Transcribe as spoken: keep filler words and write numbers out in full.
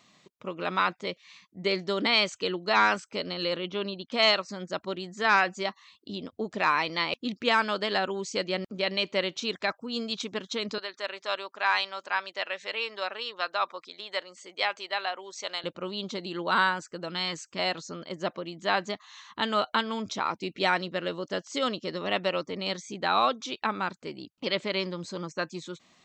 proclamate del Donetsk e Lugansk nelle regioni di Kherson, Zaporizhzhia in Ucraina. Il piano della Russia di, an- di annettere circa quindici per cento del territorio ucraino tramite il referendum arriva dopo che i leader insediati dalla Russia nelle province di Luhansk, Donetsk, Kherson e Zaporizhzhia hanno annunciato i piani per le votazioni che dovrebbero tenersi da oggi a martedì. I referendum sono stati sostenuti